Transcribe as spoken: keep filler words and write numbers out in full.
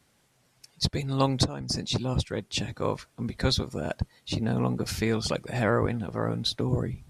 It's been a long time since she last read Chekhov, and because of that, she no longer feels like the heroine of her own story.